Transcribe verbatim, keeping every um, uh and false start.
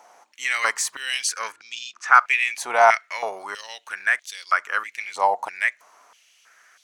you know, experience of me tapping into that, oh, we're all connected, like everything is all connected.